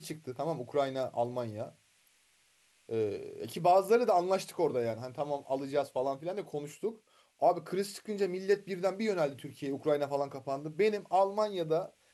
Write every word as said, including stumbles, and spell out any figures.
çıktı. Tamam, Ukrayna, Almanya. Ee, ki bazıları da anlaştık orada yani. Hani tamam alacağız falan filan da konuştuk. Abi kriz çıkınca millet birden bir yöneldi Türkiye'ye. Ukrayna falan kapandı. Benim Almanya'da